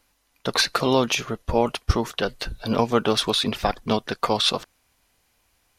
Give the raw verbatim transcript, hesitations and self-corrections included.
Toxicology report proved that an overdose was in fact not the cause of death.